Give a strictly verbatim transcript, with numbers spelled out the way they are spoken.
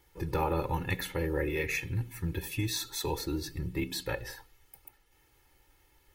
The data on X-ray radiation from diffuse sources in deep space.